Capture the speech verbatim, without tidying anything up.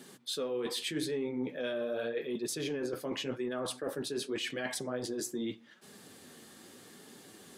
So it's choosing uh, a decision as a function of the announced preferences, which maximizes the